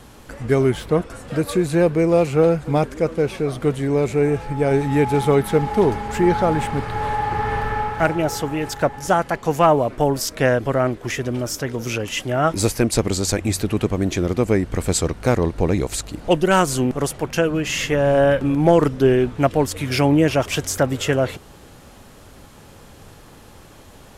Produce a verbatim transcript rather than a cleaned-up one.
Białystok. Decyzja była, że matka też się zgodziła, że ja jedzie z ojcem tu. Przyjechaliśmy tu. Armia sowiecka zaatakowała Polskę poranku siedemnastego września. Zastępca prezesa Instytutu Pamięci Narodowej profesor Karol Polejowski. Od razu rozpoczęły się mordy na polskich żołnierzach, przedstawicielach